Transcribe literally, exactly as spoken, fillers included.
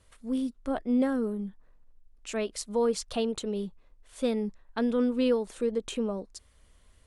we'd but known. Drake's voice came to me, thin and unreal through the tumult.